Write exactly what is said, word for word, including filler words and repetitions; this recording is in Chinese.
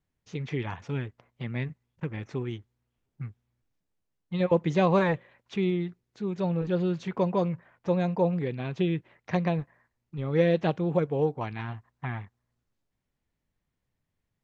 兴趣啦，所以也没特别注意。嗯，因为我比较会去注重的就是去逛逛中央公园啊，去看看纽约大都会博物馆啊，哎。